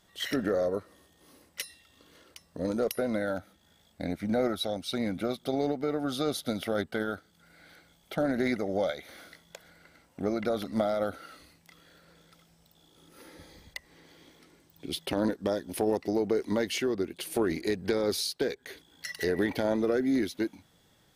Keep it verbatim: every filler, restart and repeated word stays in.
screwdriver, run it up in there, and if you notice, I'm seeing just a little bit of resistance right there. Turn it either way. Really doesn't matter. Just turn it back and forth a little bit and make sure that it's free. It does stick every time that I've used it.